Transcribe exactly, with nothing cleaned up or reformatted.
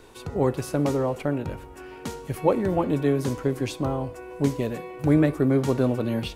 or to some other alternative. If what you're wanting to do is improve your smile, we get it. We make removable dental veneers